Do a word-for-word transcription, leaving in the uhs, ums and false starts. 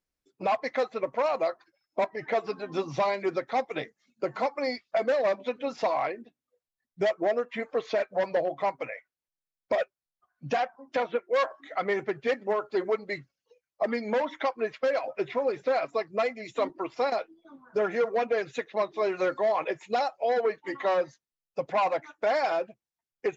not because of the product, but because of the design of the company. The company, M L Ms are designed that one or two percent run the whole company. But that doesn't work. I mean, if it did work, they wouldn't be, I mean, most companies fail. It's really sad. It's like ninety some percent. They're here one day and six months later, they're gone. It's not always because the product's bad. It's